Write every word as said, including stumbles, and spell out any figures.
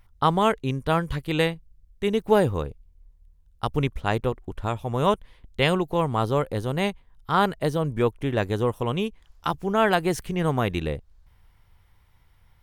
আমাৰ ইণ্টাৰ্ণ থাকিলে তেনেকুৱাই হয়। আপুনি ফ্লাইটত উঠাৰ সময়ত তেওঁলোকৰ মাজৰ এজনে আন এজন ব্যক্তিৰ লাগেজৰ সলনি আপোনাৰ লাগেজখিনি নমাই দিলে।